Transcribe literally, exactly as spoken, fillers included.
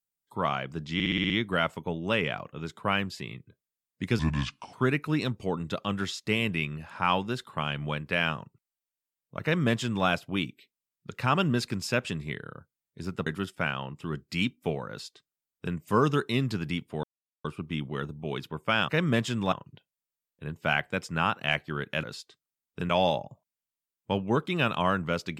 describe the geographical layout of this crime scene, because it is critically important to understanding how this crime went down. Like I mentioned last week, the common misconception here is that the bridge was found through a deep forest, then further into the deep forest would be where the boys were found. Like I mentioned last, and in fact, that's not accurate at all. While working on our investigation,